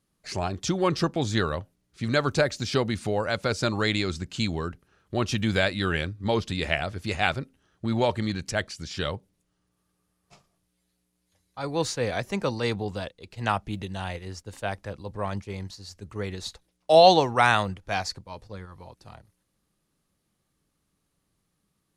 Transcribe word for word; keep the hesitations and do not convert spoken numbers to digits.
line, two one zero zero zero. If you've never texted the show before, F S N radio is the keyword. Once you do that, you're in. Most of you have. If you haven't, we welcome you to text the show. I will say, I think a label that it cannot be denied is the fact that LeBron James is the greatest all-around basketball player of all time.